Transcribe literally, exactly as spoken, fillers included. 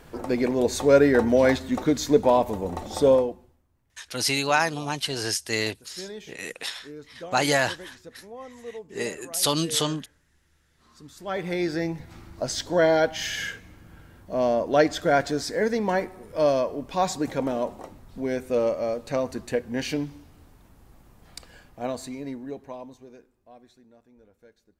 they get a little sweaty or moist, you could slip off of them. So, pero si digo, ay, no manches, este, eh, vaya, eh, son, son. Some slight hazing, a scratch, uh, light scratches, everything might, uh, will possibly come out with a, a talented technician. I don't see any real problems with it. Obviously, nothing that affects the